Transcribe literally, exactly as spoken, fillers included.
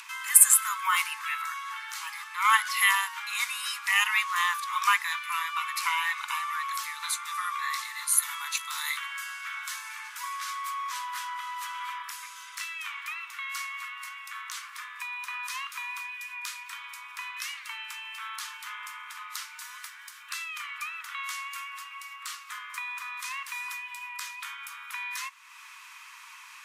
This is the Winding River. I did not have any battery left on my GoPro by the time I rode the Fearless River, but it is so much fun.